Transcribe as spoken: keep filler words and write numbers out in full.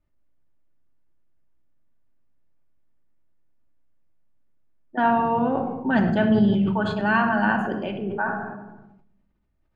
แล้วเหมือนจะมีโคเชล่ามาล่าสุดได้ดูป่ะ